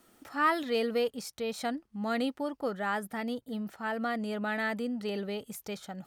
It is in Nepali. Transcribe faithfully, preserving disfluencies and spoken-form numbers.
इम्फाल रेलवे स्टेसन, मणिपुरको राजधानी इम्फालमा निर्माणाधीन रेलवे स्टेसन हो।